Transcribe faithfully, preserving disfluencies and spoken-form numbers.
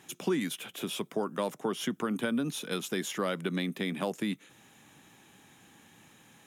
is pleased to support golf course superintendents as they strive to maintain healthy